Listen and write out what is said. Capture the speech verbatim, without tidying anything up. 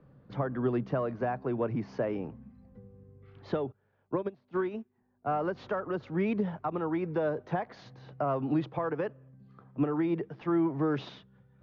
It's hard to really tell exactly what he's saying. So Romans three, uh, let's start, let's read. I'm going to read the text, um, at least part of it. I'm going to read through verse